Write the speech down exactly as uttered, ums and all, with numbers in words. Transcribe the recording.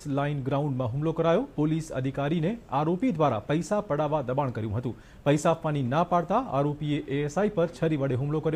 Line ગ્રાઉન્ડમાં હુમલો કરાયો। પોલીસ અધિકારીને આરોપી દ્વારા પૈસા પડાવવા દબાણ કર્યું હતું। પૈસા આપવાની ના પાડતા આરોપીએ એએસઆઈ પર છરી વડે હુમલો કર્યો।